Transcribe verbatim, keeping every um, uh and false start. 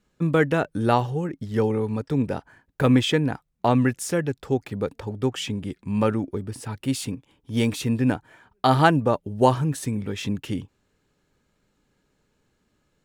ꯅꯕꯦꯝꯕꯔꯗ ꯂꯥꯍꯣꯔ ꯌꯧꯔꯕ ꯃꯇꯨꯡꯗ ꯀꯝꯃꯤꯁꯟꯅ ꯑꯃꯔꯤꯠꯁꯔꯗ ꯊꯣꯛꯈꯤꯕ ꯊꯧꯗꯣꯛꯁꯤꯡꯒꯤ ꯃꯔꯨꯑꯣꯏꯕ ꯁꯥꯈꯤꯁꯤꯡ ꯌꯦꯡꯁꯤꯟꯗꯨꯅ ꯑꯍꯥꯟꯕ ꯋꯥꯍꯪꯁꯤꯡ ꯂꯣꯏꯁꯤꯟꯈꯤ꯫